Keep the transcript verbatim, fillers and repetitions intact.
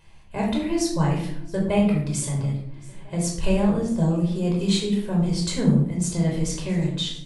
After his wife, the banker, descended, as pale as though he had issued from his tomb instead of his carriage.